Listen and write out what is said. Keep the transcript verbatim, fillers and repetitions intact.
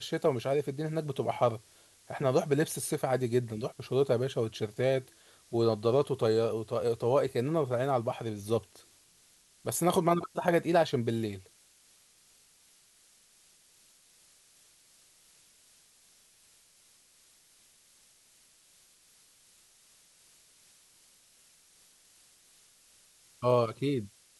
الشتا ومش عارف الدنيا هناك بتبقى حر. احنا نروح بلبس الصيف عادي جدا، نروح بشورت يا باشا وتيشيرتات ونضارات وطي... وط- وطواقي كأننا طالعين على البحر بالظبط. بس ناخد معانا بس حاجة تقيلة عشان بالليل. اه اكيد.